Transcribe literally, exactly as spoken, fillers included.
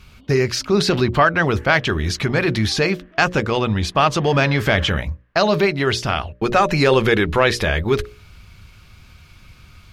They exclusively partner with factories committed to safe, ethical, and responsible manufacturing. Elevate your style without the elevated price tag with